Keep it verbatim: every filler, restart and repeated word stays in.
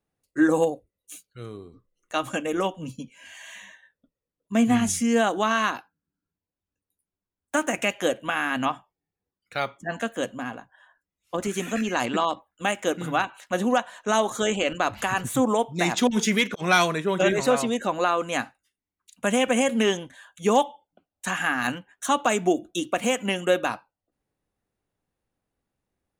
โลกเออการเมืองในโลกนี้ไม่น่าเชื่อว่าตั้งแต่แกเกิดมาเนาะครับฉันก็เกิดมาล่ะโอ้จริงๆมันก็มีหลายรอบไม่เกิดคือว่ามันจะพูดว่าเราเคยเห็นแบบการสู้รบในช่วงชีวิตของเราในช่วงชีวิตในช่วงชีวิตของเราเนี่ยประเทศประเทศหนึ่งยกทหารเข้าไปบุกอีกประเทศหนึ่งโดยแบบ